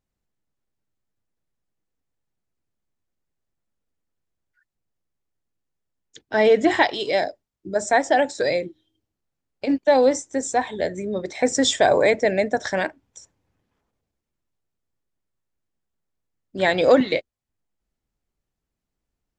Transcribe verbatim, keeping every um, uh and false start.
هي دي حقيقة. بس عايز أسألك سؤال. انت وسط السحلة دي ما بتحسش في اوقات ان انت اتخنقت؟ يعني قولي.